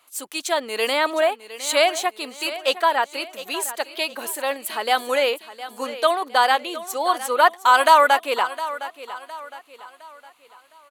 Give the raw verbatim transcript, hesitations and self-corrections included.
चुकीच्या निर्णयामुळे शेअरच्या किमतीत एका रात्रीत वीस टक्के घसरण झाल्यामुळे गुंतवणूकदारांनी जोरजोरात आरडाओरडा केला.